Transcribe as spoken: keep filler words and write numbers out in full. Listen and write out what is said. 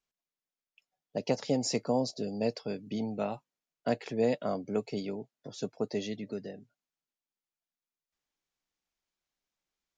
La quatrième séquence de Maître Bimba incluait un bloqueio pour se protéger du Godem.